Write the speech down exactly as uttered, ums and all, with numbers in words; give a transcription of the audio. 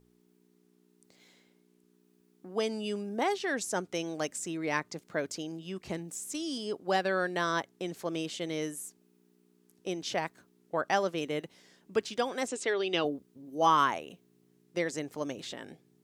When you measure something like C-reactive protein, you can see whether or not inflammation is in check or elevated, but you don't necessarily know why there's inflammation.